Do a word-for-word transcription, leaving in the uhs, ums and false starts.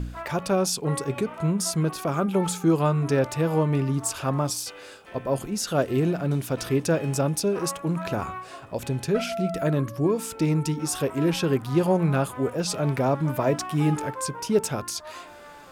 Katars und Ägyptens mit Verhandlungsführern der Terrormiliz Hamas. Ob auch Israel einen Vertreter entsandte, ist unklar. Auf dem Tisch liegt ein Entwurf, den die israelische Regierung nach U S-Angaben weitgehend akzeptiert hat.